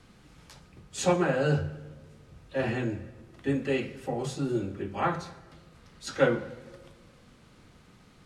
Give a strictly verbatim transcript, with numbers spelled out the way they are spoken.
Så meget, at han den dag forsiden blev bragt, skrev: